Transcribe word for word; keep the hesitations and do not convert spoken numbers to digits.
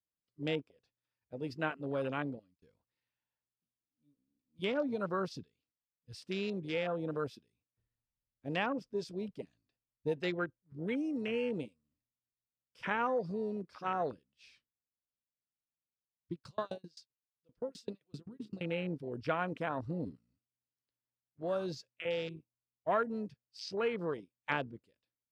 make it, at least not in the way that I'm going to. Yale University, esteemed Yale University, announced this weekend that they were renaming Calhoun College because the person it was originally named for, John Calhoun, was a ardent slavery advocate.